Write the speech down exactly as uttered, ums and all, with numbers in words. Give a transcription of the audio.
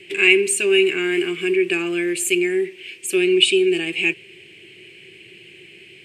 I'm sewing on a one hundred dollar Singer sewing machine that I've had